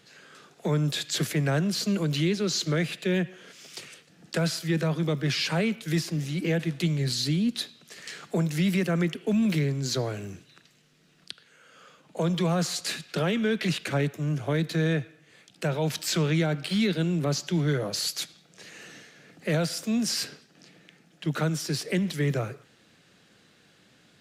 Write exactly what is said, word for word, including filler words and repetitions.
und zu Finanzen. Und Jesus möchte, dass wir darüber Bescheid wissen, wie er die Dinge sieht und wie wir damit umgehen sollen. Und du hast drei Möglichkeiten, heute darauf zu reagieren, was du hörst. Erstens, du kannst es entweder